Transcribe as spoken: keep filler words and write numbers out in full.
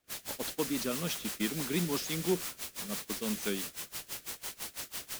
odpowiedzialności firm, greenwashingu, nadchodzącej